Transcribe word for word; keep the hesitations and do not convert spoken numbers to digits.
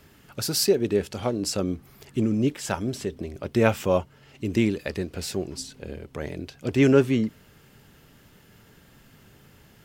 Og så ser vi det efterhånden som en unik sammensætning, og derfor en del af den persons øh, brand. Og det er jo noget, vi